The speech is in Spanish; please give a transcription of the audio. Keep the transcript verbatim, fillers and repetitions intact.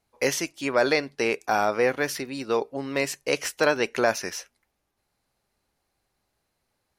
Es equivalente a haber recibido un mes extra de clases.